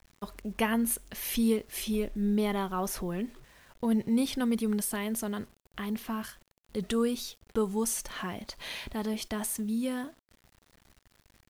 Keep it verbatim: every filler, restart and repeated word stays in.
noch ganz viel, viel mehr da rausholen. Und nicht nur mit Human Design, sondern einfach durch Bewusstheit. Dadurch, dass wir